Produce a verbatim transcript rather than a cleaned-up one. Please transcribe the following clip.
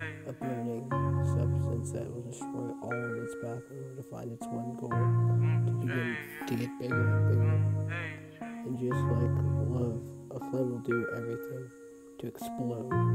appearing a substance that will destroy all in its path in order to find its one goal, to begin to get bigger and bigger. And just like love, a flame will do everything to explode.